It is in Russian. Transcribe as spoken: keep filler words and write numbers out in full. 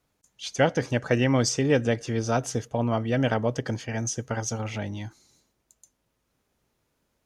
В-четвертых, необходимы усилия для активизации в полном объеме работы Конференции по разоружению.